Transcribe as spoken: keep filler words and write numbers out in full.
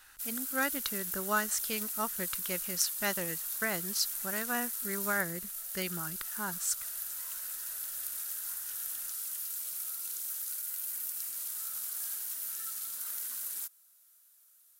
In gratitude, the wise king offered to give his feathered friends whatever reward they might ask.